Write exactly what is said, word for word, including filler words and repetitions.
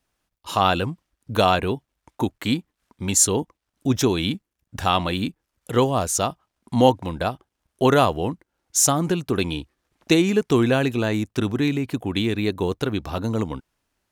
ഹാലം, ഗാരോ, കുക്കി, മിസോ, ഉചോയി, ധാമയി, റൊആസ, മോഗ് മുണ്ട, ഒറാവോൺ, സാന്തൽ തുടങ്ങി തേയിലത്തൊഴിലാളികളായി ത്രിപുരയിലേക്ക് കുടിയേറിയ ഗോത്രവിഭാഗങ്ങളുമുണ്ട്.